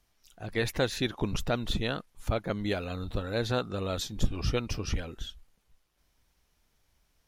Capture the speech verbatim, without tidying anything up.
Aquesta circumstància fa canviar la naturalesa de les institucions socials.